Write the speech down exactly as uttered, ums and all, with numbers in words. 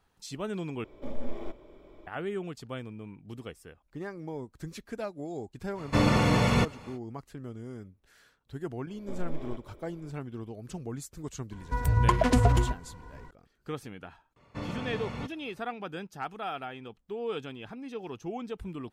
집안에 놓는 걸 야외용을 집안에 놓는 무드가 있어요. 그냥 뭐 등치 크다고 기타용 앰프 가지고 음악 틀면은 되게 멀리 있는 사람이 들어도 가까이 있는 사람이 들어도 엄청 멀리 스튼 것처럼 들리잖아요. 네, 그렇지 않습니다. 이건. 그렇습니다. 기존에도 꾸준히 사랑받은 자브라 라인업도 여전히 합리적으로 좋은 제품들로